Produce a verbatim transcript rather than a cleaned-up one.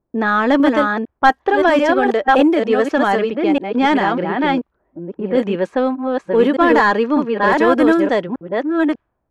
നാളെ മുതൽ പത്രം വായിച്ചുകൊണ്ട് എന്റെ ദിവസം ആരംഭിക്കാൻ ഞാൻ ആഗ്രഹിക്കുന്നു. ഇത് ദിവസവും ഒരുപാട് അറിവും പ്രചോദനവും തരും.